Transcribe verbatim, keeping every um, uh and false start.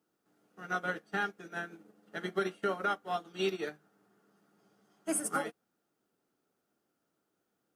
for another attempt, and then everybody showed up, all the media. This is right.